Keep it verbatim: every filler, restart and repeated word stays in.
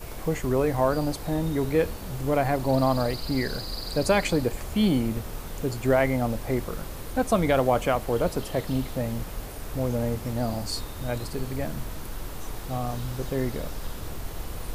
push really hard on this pen, you'll get what I have going on right here. That's actually the feed that's dragging on the paper. That's something you got to watch out for. That's a technique thing more than anything else. I just did it again. Um, but there you go.